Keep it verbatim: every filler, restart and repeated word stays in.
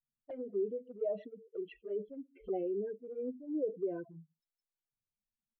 ein Regelquerschnitt entsprechend kleiner dimensioniert werden.